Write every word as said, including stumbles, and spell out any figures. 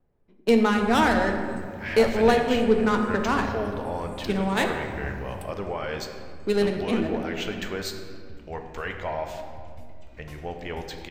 in my yard, it likely would not provide. Hold on to. Do you know why? Very well. Otherwise, we live in Canada. Will actually twist or break off, and you won't be able to get